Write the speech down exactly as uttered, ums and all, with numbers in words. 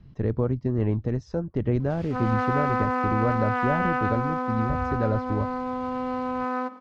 Inoltre può ritenere interessante redare revisionare che si riguarda anche aree totalmente diverse dalla sua.